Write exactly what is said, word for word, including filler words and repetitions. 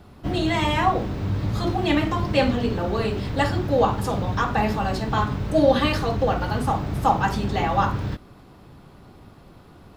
นี้แล้วคือพวกนี้ไม่ต้องเตรียมผลิตแล้วเว้ยแล้วคือกูอะส่งมองอัพไปเขาแล้วใช่ปะกูให้เขาตรวจมาตั้งสองสองอาทิตย์แล้วอะ